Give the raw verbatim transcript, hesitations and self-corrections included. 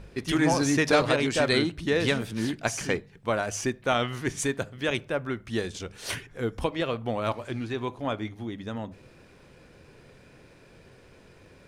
Tous les auditeurs Radio Judaïque, bienvenue à Cré. Voilà, c'est un, c'est un véritable piège. Euh, première, bon, alors nous évoquons avec vous évidemment